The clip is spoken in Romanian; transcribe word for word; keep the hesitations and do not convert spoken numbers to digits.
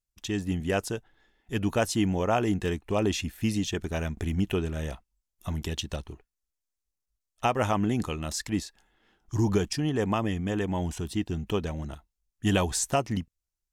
succes din viață, educației morale, intelectuale și fizice pe care am primit-o de la ea. Am încheiat citatul. Abraham Lincoln a scris: rugăciunile mamei mele m-au însoțit întotdeauna. Ele au stat lipite